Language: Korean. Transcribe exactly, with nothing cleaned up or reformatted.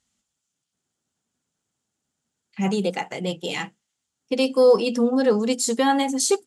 다리를 갖다 네 개야. 그리고 이 동물을 우리 주변에서 쉽